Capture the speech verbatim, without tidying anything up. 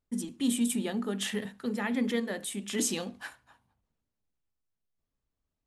自己必须去严格吃，更加认真的去执行。